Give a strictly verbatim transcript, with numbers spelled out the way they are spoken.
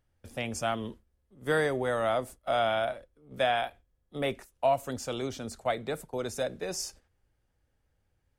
Things I'm very aware of uh, that make offering solutions quite difficult is that this